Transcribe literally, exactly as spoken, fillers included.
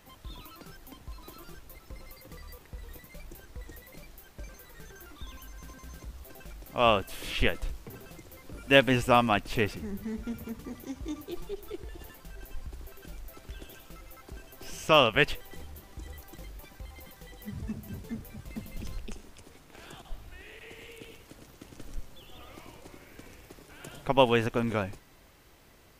Oh shit. That is on my chassis. Son of a bitch. Come on, where's it gonna go?